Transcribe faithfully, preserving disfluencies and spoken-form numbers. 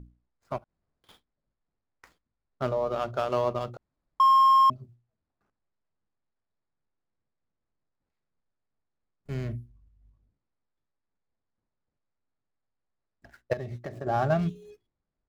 صح. على وضعك، على وضعك. امم تاريخ كأس العالم.